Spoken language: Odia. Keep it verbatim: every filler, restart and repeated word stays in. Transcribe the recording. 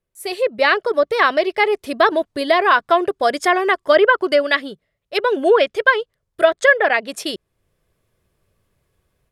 ସେହି ବ୍ୟାଙ୍କ ମୋତେ ଆମେରିକାରେ ଥିବା ମୋ ପିଲାର ଆକାଉଣ୍ଟ ପରିଚାଳନା କରିବାକୁ ଦେଉନାହିଁ, ଏବଂ ମୁଁ ଏଥିପାଇଁ ପ୍ରଚଣ୍ଡ ରାଗିଛି।